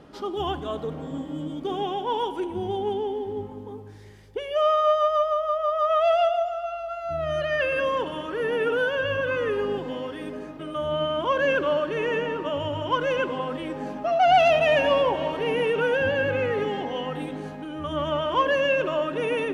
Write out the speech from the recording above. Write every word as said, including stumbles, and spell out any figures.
Шла я друга в нем,